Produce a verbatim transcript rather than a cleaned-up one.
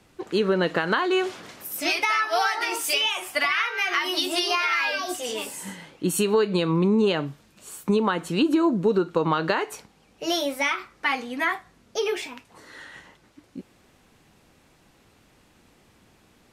И вы на канале Цветоводы всех стран, объединяйтесь! И сегодня мне снимать видео будут помогать Лиза, Полина, Илюша.